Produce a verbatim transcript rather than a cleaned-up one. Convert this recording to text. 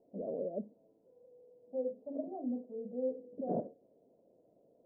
Is that weird? Wait, somebody on Nick Reboot said